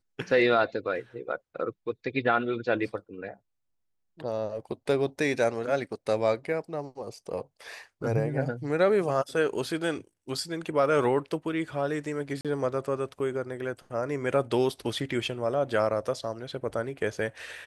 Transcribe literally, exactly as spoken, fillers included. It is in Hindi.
सही बात है भाई, सही बात है। और कुत्ते की जान भी बचा ली पर तुमने। हाँ, कुत्ते कुत्ते की जान बचा ली, कुत्ता भाग गया अपना मस्त। अब मैं रह गया। मेरा भी वहां से उसी दिन उसी दिन की बात है, रोड तो पूरी खाली थी, मैं किसी से मदद वदद कोई करने के लिए था नहीं। मेरा दोस्त उसी ट्यूशन वाला जा रहा था सामने से, पता नहीं कैसे